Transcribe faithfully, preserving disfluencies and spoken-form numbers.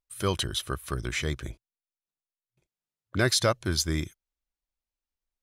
filters for further shaping. Next up is the